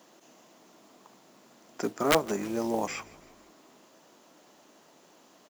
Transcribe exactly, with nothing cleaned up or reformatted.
ты правда или ложь